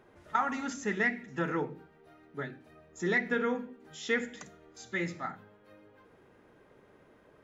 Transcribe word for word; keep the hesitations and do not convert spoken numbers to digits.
How do you select the row? Well, select the row, shift spacebar.